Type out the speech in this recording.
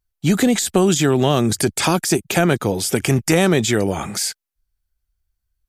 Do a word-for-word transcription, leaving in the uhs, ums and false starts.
you can expose your lungs to toxic chemicals that can damage your lungs.